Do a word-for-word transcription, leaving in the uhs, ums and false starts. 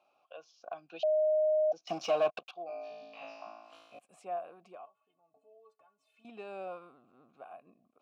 ist ähm, durch existenzielle Bedrohung. Jetzt ist ja die Aufregung groß, ganz viele